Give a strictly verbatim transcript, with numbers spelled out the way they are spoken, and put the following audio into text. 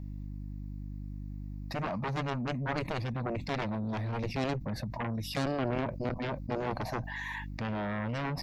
Sí, no, aparte que vos viste ese tipo de historia con las religiones, pues por religión no me iba a casar, pero no,